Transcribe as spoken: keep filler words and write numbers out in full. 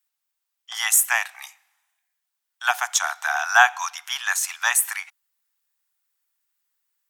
Gli esterni. La facciata a lago di Villa Silvestri